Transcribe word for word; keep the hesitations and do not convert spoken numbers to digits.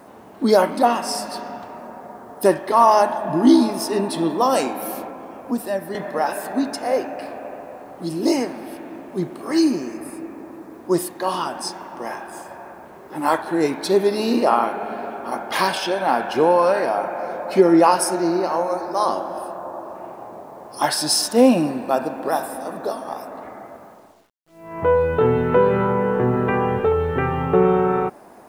We are dust that God breathes into life with every breath we take. We live, we breathe with God's breath. And our creativity, our, our passion, our joy, our curiosity, our love are sustained by the breath of God.